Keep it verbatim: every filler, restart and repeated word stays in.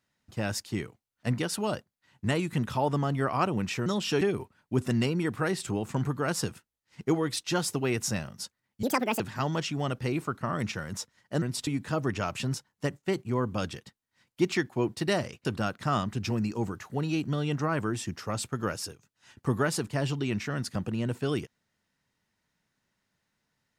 Q. And guess what? Now you can call them on your auto insurance. They'll show you with the Name Your Price tool from Progressive. It works just the way it sounds. You tell Progressive how much you want to pay for car insurance and it's to you coverage options that fit your budget. Get your quote today at progressive dot com to join the over twenty-eight million drivers who trust Progressive. Progressive Casualty Insurance Company and Affiliate.